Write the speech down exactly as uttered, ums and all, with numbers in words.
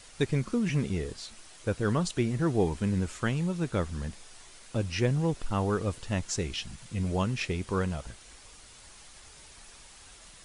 The conclusion is that there must be interwoven in the frame of the government a general power of taxation in one shape or another.